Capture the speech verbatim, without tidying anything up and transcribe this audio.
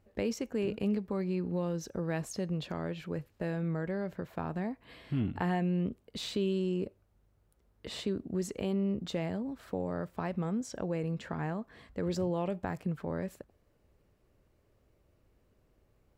Basically, Ingeborgi was arrested and charged with the murder of her father. Hmm. Um, she she was in jail for five months awaiting trial. There was a lot of back and forth.